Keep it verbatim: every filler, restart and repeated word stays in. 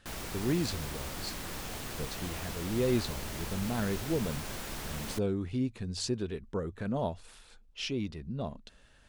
The reason was that he had a liaison with a married woman, and though he considered it broken off, she did not.